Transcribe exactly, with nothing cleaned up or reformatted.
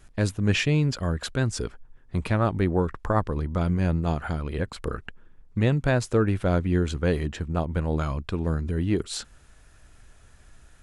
As the machines are expensive and cannot be worked properly by men not highly expert, men past thirty-five years of age have not been allowed to learn their use.